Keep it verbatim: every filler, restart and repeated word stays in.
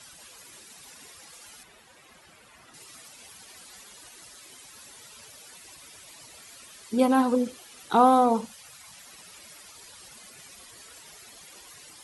يا لهوي! آه.